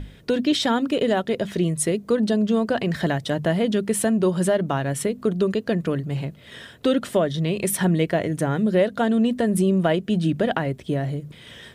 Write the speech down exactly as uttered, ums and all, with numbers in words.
तुर्की शाम के इलाके अफरीन से कुर्द जंगजुओं का इनखला चाहता है, जो कि सन दो हज़ार बारह से कुर्दों के कंट्रोल में है। तुर्क फौज ने इस हमले का इल्ज़ाम गैर कानूनी तंजीम वाई पी जी पर आयद किया है।